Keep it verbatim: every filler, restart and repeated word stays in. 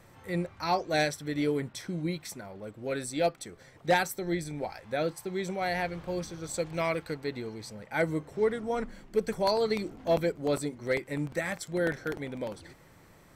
an Outlast video in two weeks now. Like, what is he up to? That's the reason why. That's the reason why I haven't posted a Subnautica video recently. I recorded one, but the quality of it wasn't great, and that's where it hurt me the most.